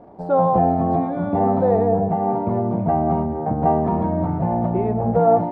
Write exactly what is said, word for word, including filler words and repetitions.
sources to live in the